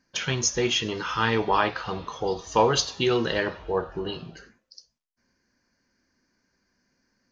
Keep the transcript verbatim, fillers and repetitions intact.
train station in High Wycombe called Forestfield Airport Link.